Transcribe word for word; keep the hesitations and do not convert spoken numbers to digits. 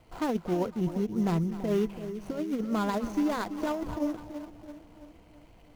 泰国以及南非，所以马来西亚交通